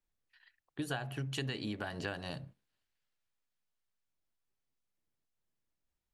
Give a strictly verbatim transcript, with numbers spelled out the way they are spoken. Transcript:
Güzel. Türkçe de iyi bence hani.